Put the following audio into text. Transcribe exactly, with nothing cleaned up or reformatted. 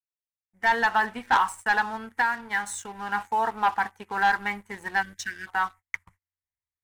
Dalla Val di Fassa la montagna assume una forma particolarmente slanciata.